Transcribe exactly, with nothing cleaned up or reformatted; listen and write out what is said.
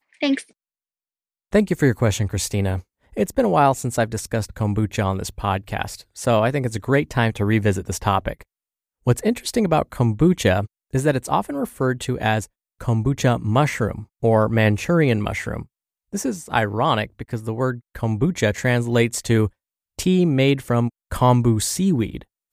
Thanks. Thank you for your question, Christina. It's been a while since I've discussed kombucha on this podcast, so I think it's a great time to revisit this topic. What's interesting about kombucha is that it's often referred to as kombucha mushroom or Manchurian mushroom. This is ironic because the word kombucha translates to tea made from kombu seaweed,